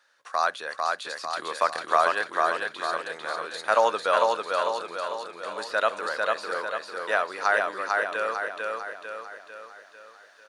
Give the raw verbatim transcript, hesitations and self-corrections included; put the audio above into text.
project, project, project, do a fucking project, project, do something that was had all the bells, all the bells, and was set up the right way. Yeah, we hired, we hired Doe.